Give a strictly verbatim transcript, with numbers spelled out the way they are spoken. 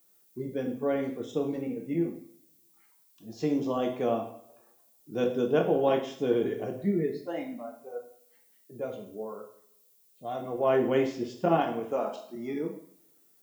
we've been praying for so many of you. It seems like uh, that the devil likes to uh, do his thing, but uh, it doesn't work. So I don't know why he wastes his time with us. Do you?